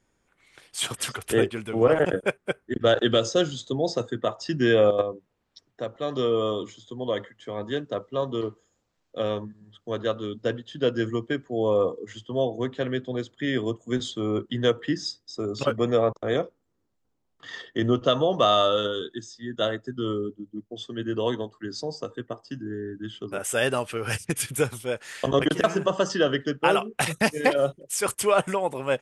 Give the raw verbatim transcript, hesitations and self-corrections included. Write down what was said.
Surtout quand t'as la Et gueule de bois. ouais, et bah, et bah ça justement, ça fait partie des. Euh, t'as plein de justement dans la culture indienne, t'as plein de euh, ce qu'on va dire de d'habitudes à développer pour euh, justement recalmer ton esprit et retrouver ce inner peace, ce, ce Ouais. bonheur intérieur. Et notamment, bah, euh, essayer d'arrêter de, de, de consommer des drogues dans tous les sens, ça fait partie des, des choses. Ça, ça aide un peu, ouais, tout à fait. En Ok. Angleterre, c'est pas facile avec les Alors, thugs, mais, euh, surtout à Londres,